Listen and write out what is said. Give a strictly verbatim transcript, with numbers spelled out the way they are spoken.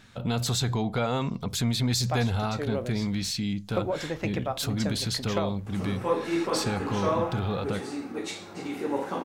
na co se koukám a přemýšlím, jestli ten hák, na kterým visí, ta, co kdyby se stalo, kdyby se jako utrhl a tak.